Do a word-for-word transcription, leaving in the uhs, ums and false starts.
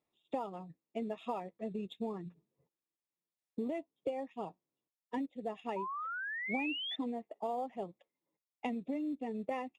star in the heart of each one. Lift their hearts unto the heights whence cometh all help, and bring them back